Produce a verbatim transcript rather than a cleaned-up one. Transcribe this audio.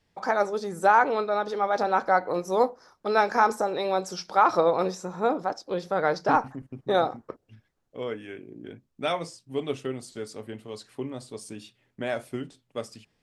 auch keiner so richtig sagen und dann habe ich immer weiter nachgehakt und so. Und dann kam es dann irgendwann zur Sprache und ich so, hä, was? Und ich war gar nicht da. Ja. Oh je, je, je. Na, was Wunderschön ist, dass du jetzt auf jeden Fall was gefunden hast, was dich mehr erfüllt, was dich